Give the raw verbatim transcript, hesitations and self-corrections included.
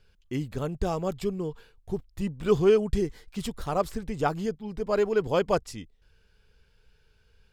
এই গানটা আমার জন্য খুব তীব্র হয়ে উঠে কিছু খারাপ স্মৃতি জাগিয়ে তুলতে পারে বলে ভয় পাচ্ছি।